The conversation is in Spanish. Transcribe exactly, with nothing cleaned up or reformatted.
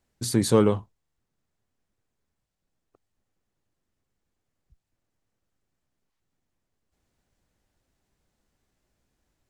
Estoy solo.